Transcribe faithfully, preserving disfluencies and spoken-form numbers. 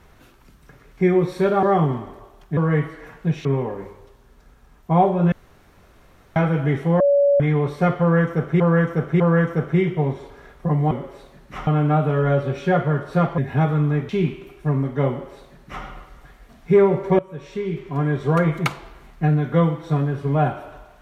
He will sit on the throne and narrate the glory. All the nations gathered before him, and he will separate the people, the people, the peoples from one another, as a shepherd separates heavenly sheep from the goats. He will put the sheep on his right and the goats on his left.